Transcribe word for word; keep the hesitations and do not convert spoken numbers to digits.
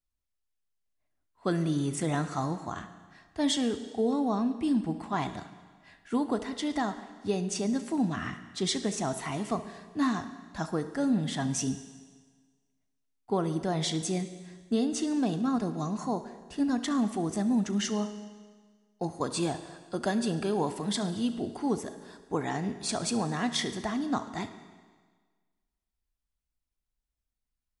婚礼虽然豪华，但是国王并不快乐。如果他知道眼前的驸马只是个小裁缝，那他会更伤心。过了一段时间，年轻美貌的王后听到丈夫在梦中说：哦，伙计，赶紧给我缝上衣补裤子，不然小心我拿尺子打你脑袋。